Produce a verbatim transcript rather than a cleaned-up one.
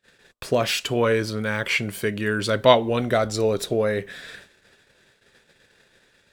plush toys and action figures. I bought one Godzilla toy